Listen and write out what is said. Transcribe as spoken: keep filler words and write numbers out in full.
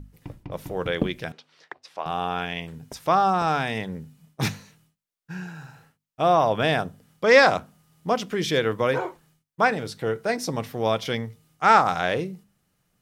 a four-day weekend. It's fine. It's fine. Oh, man. But yeah, much appreciated, everybody. My name is Kurt. Thanks so much for watching. I